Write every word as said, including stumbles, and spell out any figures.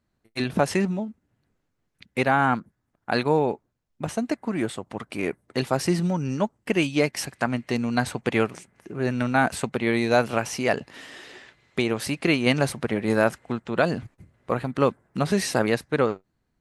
El fascismo era algo bastante curioso porque el fascismo no creía exactamente en una superior, en una superioridad racial, pero sí creía en la superioridad cultural. Por ejemplo, no sé si sabías, pero